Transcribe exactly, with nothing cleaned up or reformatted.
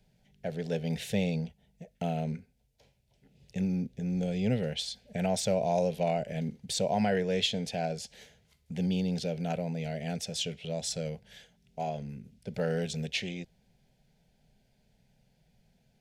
every living thing um, in in the universe, and also all of our and so all my relations has the meanings of not only our ancestors but also um, the birds and the trees.